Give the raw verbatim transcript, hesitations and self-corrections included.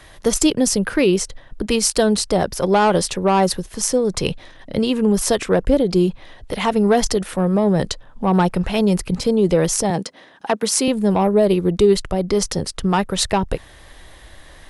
The steepness increased, but these stone steps allowed us to rise with facility, and even with such rapidity that, having rested for a moment while my companions continued their ascent, I perceived them already reduced by distance to microscopic.